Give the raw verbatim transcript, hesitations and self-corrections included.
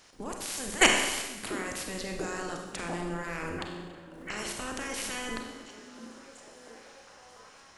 "What's this?" cried Pretty Garlock, turning round. "I thought I said